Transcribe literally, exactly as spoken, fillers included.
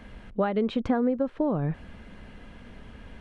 Why didn't you tell me before?